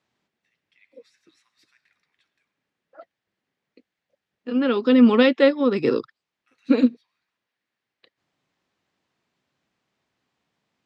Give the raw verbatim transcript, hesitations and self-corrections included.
なんならお金もらいたい方だけど。